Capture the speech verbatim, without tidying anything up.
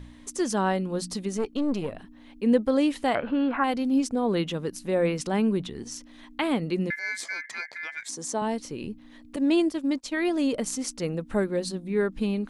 His design was to visit India, in the belief that he had in his knowledge of its various languages, and in the society, the means of materially assisting the progress of European